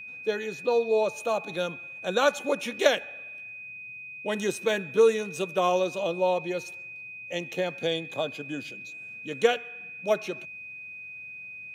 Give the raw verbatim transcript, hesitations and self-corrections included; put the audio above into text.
There is no law stopping them, and that's what you get when you spend billions of dollars on lobbyists and campaign contributions. You get what you pay.